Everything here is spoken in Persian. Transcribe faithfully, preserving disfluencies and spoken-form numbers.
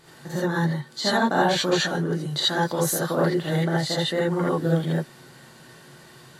منه. چقدر براش خوشحال بودین، چقدر قصه خوردین تا این بچهش بمونه و دنیا